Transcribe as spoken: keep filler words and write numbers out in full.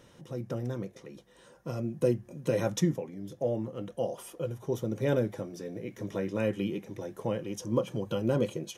played dynamically. Um, they they have two volumes, on and off, and of course when the piano comes in, it can play loudly, it can play quietly. It's a much more dynamic instrument.